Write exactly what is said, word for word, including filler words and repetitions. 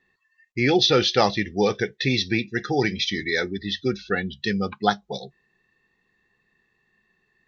He also started work at Teesbeat recording studio with his good friend Dimmer Blackwell.